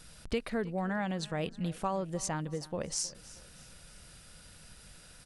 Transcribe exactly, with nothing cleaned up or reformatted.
Dick heard Warner on his right, and he followed the sound of his voice.